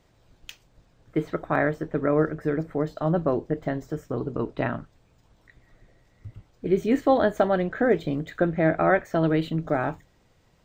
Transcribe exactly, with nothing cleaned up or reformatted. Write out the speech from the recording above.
This requires that the rower exert a force on the boat that tends to slow the boat down. It is useful and somewhat encouraging to compare our acceleration graph